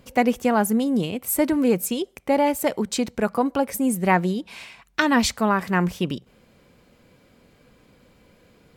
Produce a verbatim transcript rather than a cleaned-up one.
Tady chtěla zmínit sedm věcí, které se učit pro komplexní zdraví a na školách nám chybí.